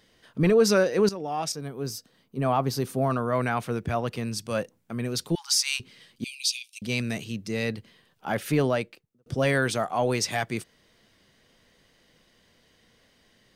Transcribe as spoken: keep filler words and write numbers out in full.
I mean, it was a it was a loss, and it was, you know, obviously four in a row now for the Pelicans. But I mean, it was cool to see Jonas have the game that he did. I feel like the players are always happy.